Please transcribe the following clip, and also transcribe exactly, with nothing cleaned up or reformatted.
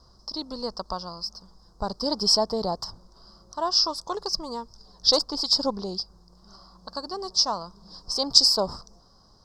Три билета, пожалуйста. Партер, десятый ряд. Хорошо, сколько с меня? Шесть тысяч рублей. А когда начало? В семь часов.